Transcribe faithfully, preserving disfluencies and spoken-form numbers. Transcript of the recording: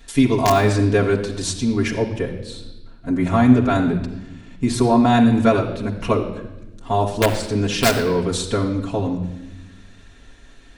Feeble eyes endeavored to distinguish objects, and behind the bandit he saw a man enveloped in a cloak, half lost in the shadow of a stone column.